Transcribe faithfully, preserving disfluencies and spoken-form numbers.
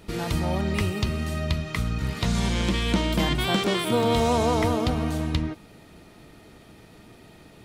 να μόνη κι αν θα το δω